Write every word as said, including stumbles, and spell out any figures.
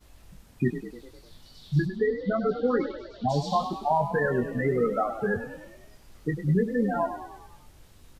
Mistake number three. And I was talking off air with Naylor about this. It's missing out